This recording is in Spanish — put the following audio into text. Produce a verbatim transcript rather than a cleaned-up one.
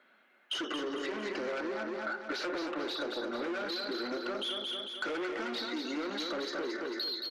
Su producción literaria está compuesta por novelas y relatos, crónicas y guiones para historias.